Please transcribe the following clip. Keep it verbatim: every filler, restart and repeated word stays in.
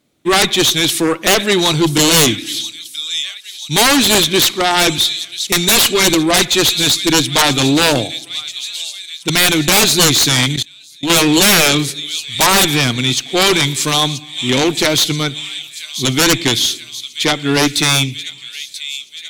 righteousness for everyone who believes. Moses describes in this way the righteousness that is by the law. The man who does these things will live by them. And he's quoting from the Old Testament, Leviticus chapter eighteen,